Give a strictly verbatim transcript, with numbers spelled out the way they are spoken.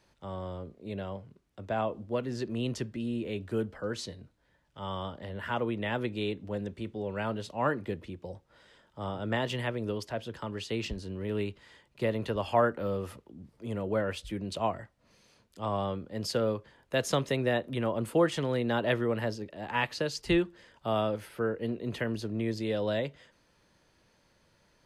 um, you know, about what does it mean to be a good person, uh, and how do we navigate when the people around us aren't good people. Uh, imagine having those types of conversations and really getting to the heart of, you know, where our students are. Um, and so that's something that, you know, unfortunately not everyone has access to uh, for in, in terms of News E L A.